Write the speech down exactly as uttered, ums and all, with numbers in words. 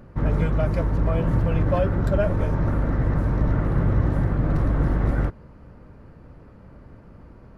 and go back up to minus twenty-five and cut out again.